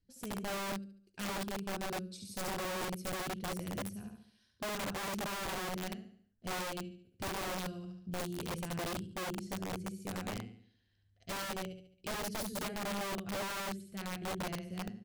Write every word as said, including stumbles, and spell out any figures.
sento anche quando ci sono lezioni di presenza, ma ultimamente è periodo di esami, quindi sono in sessione e io sto studiando all'università inglese